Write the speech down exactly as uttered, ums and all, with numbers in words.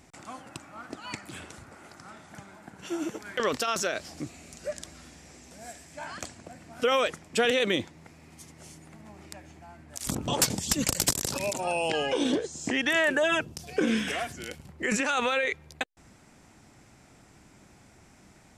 Gabriel, toss that. Throw it. Try to hit me. Oh, shit. Oh. He did, dude. Gotcha. Good job, buddy.